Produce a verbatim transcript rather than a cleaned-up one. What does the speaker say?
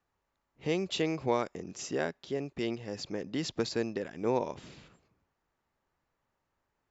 Heng Cheng Hwa and Seah Kian Peng has Met This Person that I know of